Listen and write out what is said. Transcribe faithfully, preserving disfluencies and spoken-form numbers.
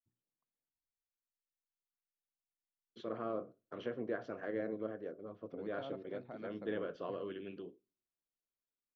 بصراحه انا شايف ان دي احسن حاجه يعني الواحد يعملها الفتره دي، عشان وتعرف بجد تلحق فاهم نفسك الدنيا بقت برضه. صعبه قوي اليومين دول.